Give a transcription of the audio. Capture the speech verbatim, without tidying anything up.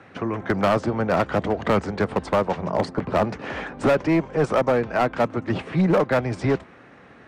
Schule und Gymnasium in Erkrath-Hochtal sind ja vor zwei Wochen ausgebrannt. Seitdem ist aber in Erkrath wirklich viel organisiert